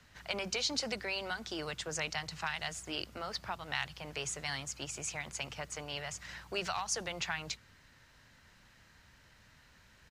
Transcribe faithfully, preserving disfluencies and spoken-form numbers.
In addition to the green monkey, which was identified as the most problematic invasive alien species here in Saint Kitts and Nevis, we've also been trying to